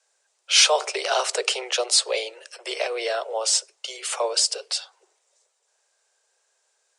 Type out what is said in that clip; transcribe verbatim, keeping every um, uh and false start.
Shortly after King John's reign, the area was deforested.